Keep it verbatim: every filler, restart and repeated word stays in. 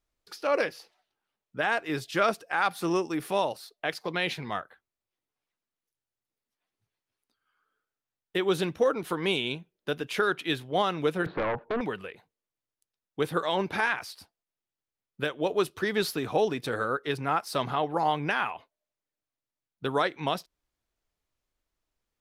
Custodes. That is just absolutely false. Exclamation mark. It was important for me that the church is one with herself inwardly, with her own past, that what was previously holy to her is not somehow wrong now. The right must